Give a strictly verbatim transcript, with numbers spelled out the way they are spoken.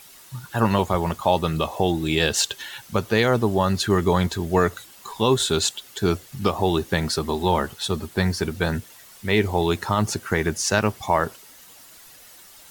I don't know if I want to call them the holiest, but they are the ones who are going to work closest to the holy things of the Lord. So the things that have been made holy, consecrated, set apart